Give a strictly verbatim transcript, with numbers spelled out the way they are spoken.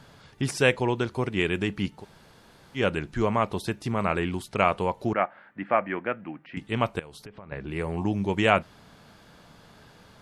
Il secolo del Corriere dei Piccoli, del più amato settimanale illustrato a cura di Fabio Gadducci e Matteo Stefanelli. È un lungo viaggio